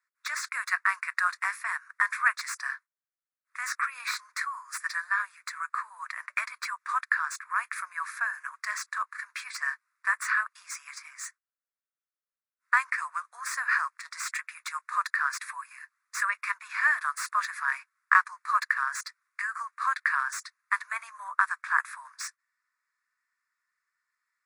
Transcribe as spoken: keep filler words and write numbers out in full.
Just go to anchor dot f m and register. There's creation tools that allow you to record and edit your podcast right from your phone or desktop computer. That's how easy it is. Anchor will also help to distribute your podcast for you, so it can be heard on Spotify, Apple Podcast, Google Podcast, and many more other platforms.